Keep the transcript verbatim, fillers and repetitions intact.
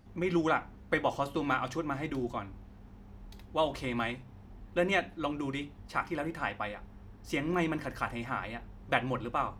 ไม่รู้ล่ะไปบอกคอสตูมมาเอาชุดมาให้ดูก่อนว่าโอเคไหมแล้วเนี่ยลองดูดิฉากที่แล้วที่ถ่ายไปอ่ะเสียงไมค์มันขาดขาดหายหายอ่ะแบตหมดหรือเปล่า